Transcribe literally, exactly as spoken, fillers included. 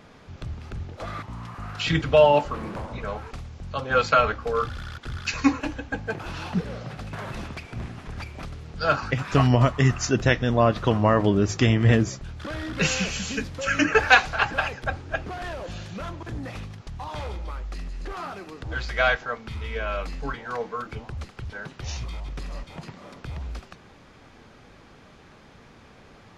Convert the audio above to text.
shoot the ball from, you know, on the other side of the court. It's a mar it's a technological marvel this game is. There's the guy from the uh, forty-year-old virgin there.